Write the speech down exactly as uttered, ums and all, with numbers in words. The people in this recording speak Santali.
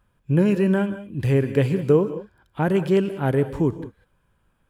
ᱱᱟᱹᱭ ᱨᱮᱱᱟᱜ ᱰᱷᱮᱨ ᱜᱟᱹᱦᱤᱨ ᱫᱚ ᱟᱨᱮᱜᱮᱞ ᱟᱨᱮ ᱯᱷᱩᱴ ᱾